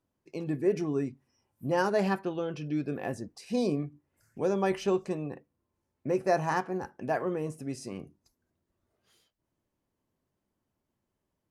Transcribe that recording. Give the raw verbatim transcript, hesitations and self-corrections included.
individually. Now they have to learn to do them as a team. Whether Mike Schill can make that happen, that remains to be seen.